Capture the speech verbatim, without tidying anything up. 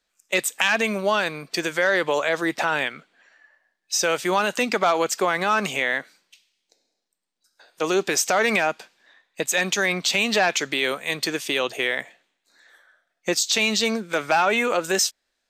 it's adding one to the variable every time. So if you want to think about what's going on here, the loop is starting up, it's entering change attribute into the field here. It's changing the value of this